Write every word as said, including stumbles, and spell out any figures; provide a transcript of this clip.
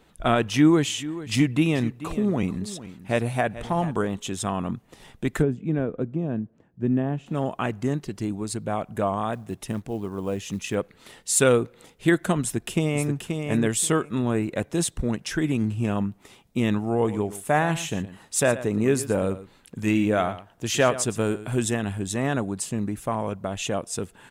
Uh, Jewish, Jewish Judean, Judean coins, coins had had, had palm had branches on them because, you know, again, the national identity was about God, the temple, the relationship. So here comes the king, the king and they're king. certainly, at this point, treating him in royal, royal fashion. fashion. Sad, Sad thing, thing is, though, the, uh, the, the shouts, shouts of, of Hosanna, Hosanna would soon be followed by shouts of